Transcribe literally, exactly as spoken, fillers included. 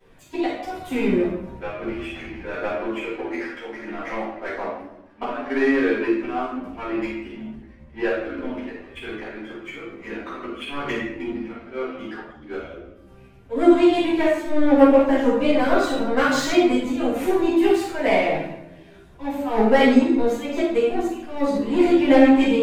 La torture. La police utilise l'approche pour extorquer de l'argent fréquemment. Malgré les plaintes par les victimes, il y a peu d'enquêtes sur le cas de torture et la corruption est une des facteurs qui contribuent. Rubrique éducation, reportage au Bénin sur un marché dédié aux fournitures scolaires. Enfin, au Mali, on s'inquiète des conséquences de l'irrégularité des